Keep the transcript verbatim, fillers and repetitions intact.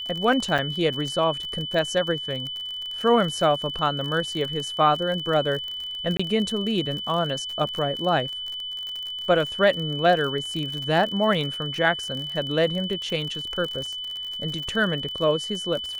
At one time he had resolved to confess everything, throw himself upon the mercy of his father and brother, and begin to lead an honest, upright life. But a threatening letter received that morning from Jackson had led him to change his purpose, and determined to close his lips